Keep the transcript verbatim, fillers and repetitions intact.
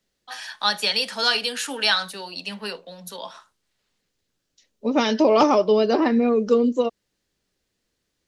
啊，简历投到一定数量就一定会有工作。我反正投了好多，都还没有工作。